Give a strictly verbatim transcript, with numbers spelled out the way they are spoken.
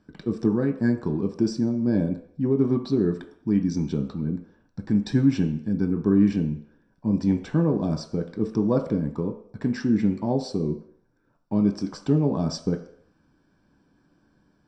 of the right ankle of this young man, you would have observed, ladies and gentlemen, a contusion and an abrasion. On the internal aspect of the left ankle, a contusion also. On its external aspect,